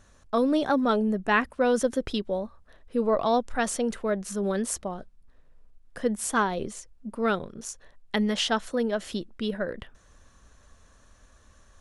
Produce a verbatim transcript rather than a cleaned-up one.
only among the back rows of the people, who were all pressing towards the one spot, could sighs, groans, and the shuffling of feet be heard.